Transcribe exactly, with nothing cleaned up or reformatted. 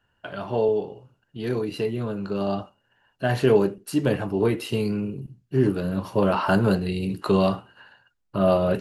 然后也有一些英文歌，但是我基本上不会听日文或者韩文的音歌。